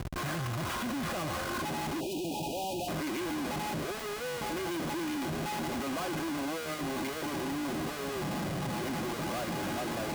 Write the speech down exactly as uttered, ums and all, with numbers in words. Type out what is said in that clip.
the light in the world will be able to move forward into the light and not light.